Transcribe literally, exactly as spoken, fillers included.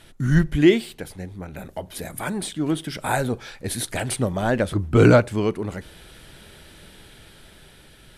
üblich, das nennt man dann Observanz juristisch, also es ist ganz normal, dass geböllert wird und